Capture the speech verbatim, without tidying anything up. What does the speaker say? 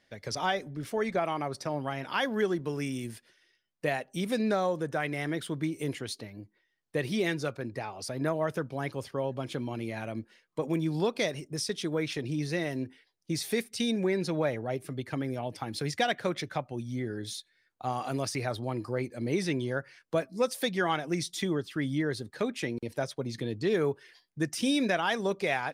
Because I, before you got on, I was telling Ryan, I really believe that even though the dynamics will be interesting, that he ends up in Dallas. I know Arthur Blank will throw a bunch of money at him, but when you look at the situation he's in, he's fifteen wins away, right, from becoming the all-time. So he's got to coach a couple years, uh, unless he has one great, amazing year. But let's figure on at least two or three years of coaching if that's what he's going to do. The team that I look at